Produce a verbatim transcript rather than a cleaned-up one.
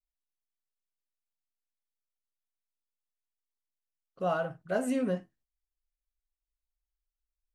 Claro, Brasil, né?